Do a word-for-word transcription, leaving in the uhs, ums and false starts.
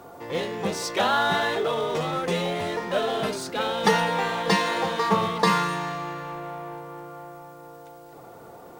In the sky, Lord, in the sky.